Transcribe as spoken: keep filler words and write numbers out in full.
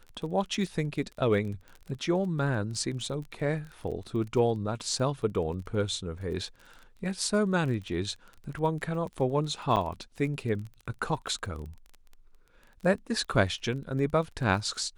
to what you think it owing that your man seems so careful to adorn that self-adorned person of his, yet so manages that one cannot for one's heart think him a coxcomb. Let this question and the above tasks